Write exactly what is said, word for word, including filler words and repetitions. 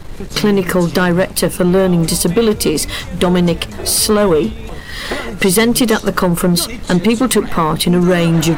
Clinical Director for Learning Disabilities, Dominic Slowey, presented at the conference, and people took part in a range of